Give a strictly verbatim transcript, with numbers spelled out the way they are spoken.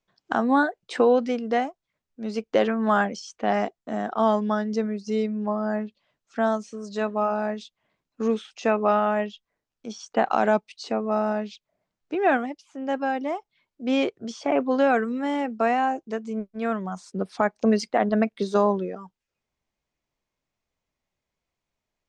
Ama çoğu dilde müziklerim var işte e, Almanca müziğim var, Fransızca var, Rusça var, işte Arapça var. Bilmiyorum hepsinde böyle bir bir şey buluyorum ve bayağı da dinliyorum aslında. Farklı müzikler demek güzel oluyor.